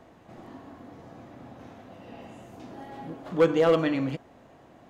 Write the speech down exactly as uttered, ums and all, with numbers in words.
When the aluminium hit